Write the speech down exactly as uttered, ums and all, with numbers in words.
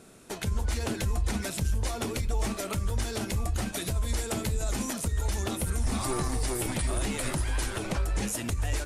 Porque no quiere luz, me susurra al oído agarrándome la nuca. Ella vive la vida dulce como la fruta. Oye, que si